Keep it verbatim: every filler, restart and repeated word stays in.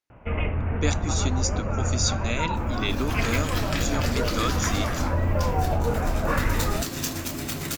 Percussionniste professionnel, il est l'auteur de plusieurs méthodes et études.